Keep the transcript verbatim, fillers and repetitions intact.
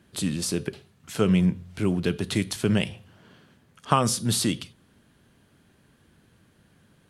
betydelse för min broder betytt för mig. Hans musik